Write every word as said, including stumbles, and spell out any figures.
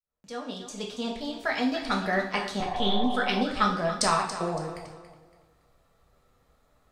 Donate to the Campaign for Ending Hunger at campaign for ending hunger dot org.